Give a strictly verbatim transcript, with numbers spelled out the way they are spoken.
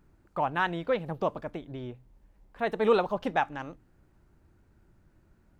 ก่อนหน้านี้ก็ยังทำตัวปกติดีใครจะไปรู้แล้วว่าเขาคิดแบบนั้น